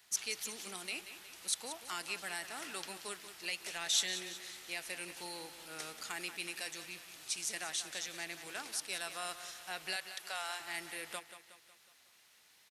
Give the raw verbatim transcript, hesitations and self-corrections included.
इसके थ्रू उन्होंने उसको आगे बढ़ाया था, लोगों को लाइक राशन या फिर उनको खाने पीने का जो भी चीज़ है, राशन का जो मैंने बोला, उसके अलावा ब्लड का एंड डॉक्टर